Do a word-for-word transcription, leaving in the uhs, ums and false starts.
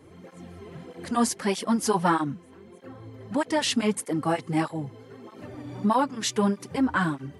Knusprig und so warm. Butter schmilzt in goldener Ruhe. Morgenstund im Arm.